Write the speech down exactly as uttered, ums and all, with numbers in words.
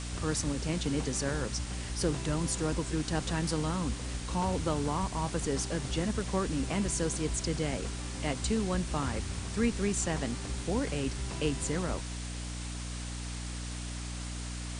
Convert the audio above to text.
personal attention it deserves. So don't struggle through tough times alone. Call the law offices of Jennifer Courtney and Associates today at two one five, three three seven, four eight eight zero.